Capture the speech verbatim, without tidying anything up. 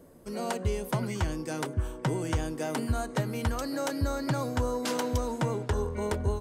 No day for me yanga, oh yanga. No tell me no no no no, oh oh oh oh oh oh.